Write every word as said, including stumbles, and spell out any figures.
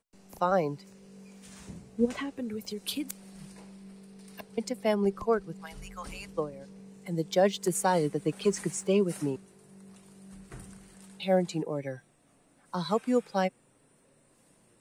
Find. What happened with your kids? I went to family court with my legal aid lawyer, and the judge decided that the kids could stay with me. Parenting order. I'll help you apply.